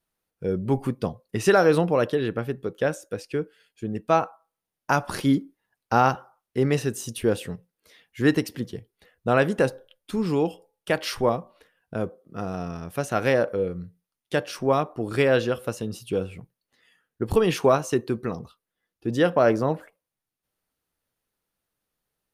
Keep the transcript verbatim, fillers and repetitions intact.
euh, beaucoup de temps. Et c'est la raison pour laquelle je n'ai pas fait de podcast, parce que je n'ai pas appris à aimer cette situation. Je vais t'expliquer. Dans la vie, tu as toujours quatre choix, euh, euh, face à ré- euh, quatre choix pour réagir face à une situation. Le premier choix, c'est de te plaindre. Te dire, par exemple,